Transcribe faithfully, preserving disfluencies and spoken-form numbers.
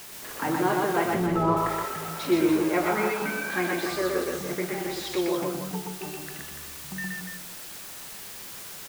I love that I can walk to every kind of service, every kind of store.